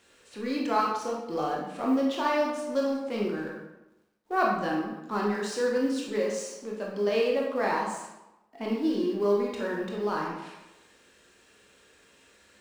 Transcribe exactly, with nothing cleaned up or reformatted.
Three drops of blood from the child's little finger. Rub them on your servant's wrists with a blade of grass, and he will return to life.